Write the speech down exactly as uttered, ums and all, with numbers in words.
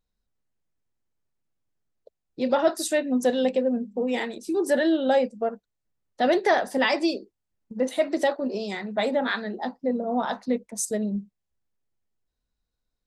يبقى حط شوية موتزاريلا كده من فوق، يعني في موتزاريلا لايت برضه. طب انت في العادي بتحب تاكل ايه يعني، بعيدا عن الاكل اللي هو اكل الكسلانين؟